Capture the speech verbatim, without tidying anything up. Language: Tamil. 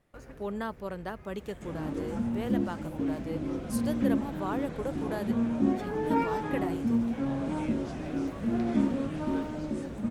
பொண்ணா பிறந்தா படிக்கக்கூடாது, வேலை பார்க்கக்கூடாது, சுதந்திரமா வாழக்கூட கூடாது. என்ன வாழ்க்கடா இது?